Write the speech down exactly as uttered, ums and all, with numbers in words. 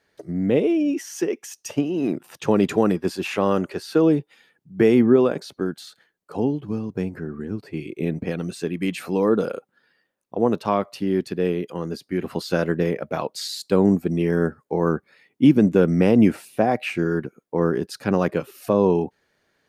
May sixteenth, twenty twenty. This is Sean Casilli, Bay Real Experts, Coldwell Banker Realty in Panama City Beach, Florida. I want to talk to you today on this beautiful Saturday about stone veneer, or even the manufactured, or it's kind of like a faux